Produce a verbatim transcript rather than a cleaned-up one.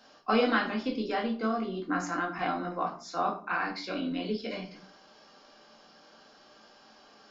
آیا مدرک دیگری دارید؟ مثلا پیام واتساپ، عکس یا ایمیلی که احتمال